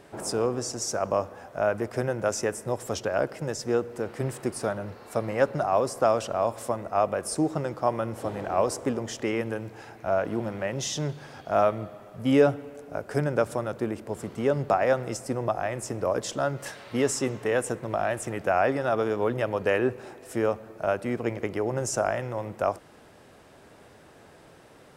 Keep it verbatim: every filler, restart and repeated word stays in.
Services, aber äh, wir können das jetzt noch verstärken. Es wird äh, künftig zu einem vermehrten Austausch auch von Arbeitssuchenden kommen, von in Ausbildung stehenden äh, jungen Menschen. Ähm, wir äh, können davon natürlich profitieren. Bayern ist die Nummer eins in Deutschland. Wir sind derzeit Nummer eins in Italien, aber wir wollen ja Modell für äh, die übrigen Regionen sein und auch